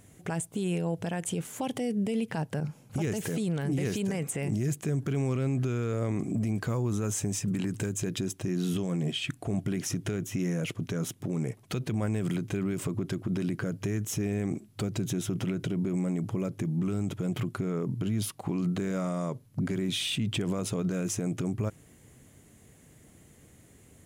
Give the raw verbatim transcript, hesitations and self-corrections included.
Plastie e o operație foarte delicată, foarte este, fină, de este, finețe. Este, în primul rând, din cauza sensibilității acestei zone și complexității ei, aș putea spune. Toate manevrele trebuie făcute cu delicatețe, toate țesuturile trebuie manipulate blând, pentru că riscul de a greși ceva sau de a se întâmpla